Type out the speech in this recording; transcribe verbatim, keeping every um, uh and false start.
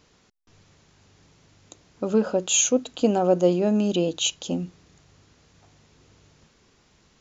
выход шутки на водоеме речки